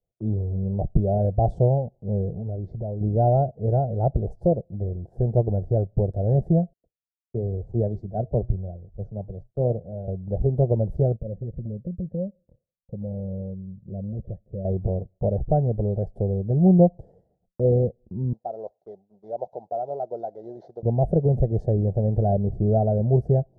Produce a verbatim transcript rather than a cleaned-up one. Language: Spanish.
y nos pillaba de paso eh, una visita obligada, era el Apple Store del Centro Comercial Puerta Venecia, que fui a visitar por primera vez. Es un Apple Store eh, de centro comercial, por así decirlo, típico, como las muchas que hay por, por España y por el resto de, del mundo. Eh, para los que, digamos, comparándola con la que yo visito con más frecuencia, que es evidentemente la de mi ciudad, la de Murcia,